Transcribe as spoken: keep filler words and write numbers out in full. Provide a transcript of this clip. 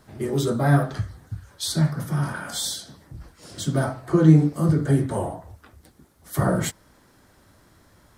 It was about sacrifice. It's about putting other people first.